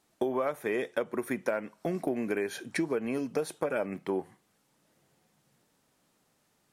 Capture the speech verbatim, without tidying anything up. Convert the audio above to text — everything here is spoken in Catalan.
Ho va fer aprofitant un congrés juvenil d'esperanto.